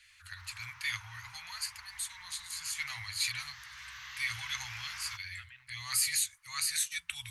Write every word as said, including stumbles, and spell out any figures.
Cara, tirando terror, romance também não sou nosso de assistir não, mas tirando terror e romance, velho, eu assisto, eu assisto de tudo.